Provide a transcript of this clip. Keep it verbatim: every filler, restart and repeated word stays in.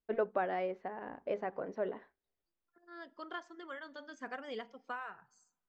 solo para esa, esa consola. Ah, con razón demoraron tanto en sacarme de Last of Us.